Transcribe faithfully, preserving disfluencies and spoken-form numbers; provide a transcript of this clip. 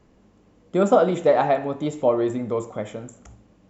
they also alleged that I had motives for raising those questions